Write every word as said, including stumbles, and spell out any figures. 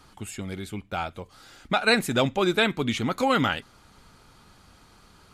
discussione, il risultato. Ma Renzi da un po' di tempo dice: ma come mai